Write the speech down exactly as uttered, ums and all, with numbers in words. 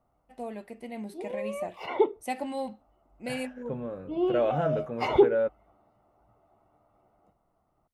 todo lo que tenemos que revisar. O sea, como medio, Como trabajando, como si fuera